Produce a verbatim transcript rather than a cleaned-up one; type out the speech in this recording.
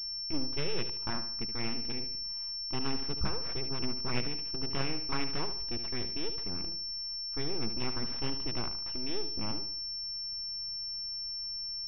Indeed, quoth the Grand Duke. Then I suppose you would have waited for the day of my death to treat you to it, for you have never sent it up to me yet.